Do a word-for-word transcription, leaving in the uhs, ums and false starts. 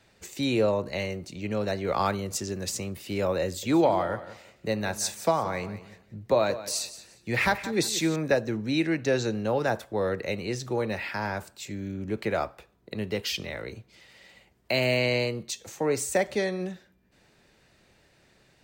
field and you know that your audience is in the same field as you are, then that's fine. But you have to assume that the reader doesn't know that word and is going to have to look it up in a dictionary. And for a second